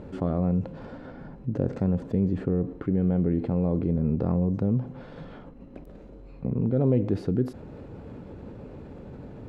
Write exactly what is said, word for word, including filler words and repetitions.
file and that kind of things. If you're a premium member, you can log in and download them. I'm gonna make this a bit